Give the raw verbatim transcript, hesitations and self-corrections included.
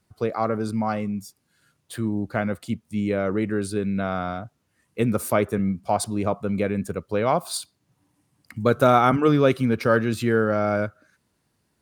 play out of his mind to kind of keep the uh, Raiders in uh, in the fight and possibly help them get into the playoffs. But uh, I'm really liking the Chargers here. Uh,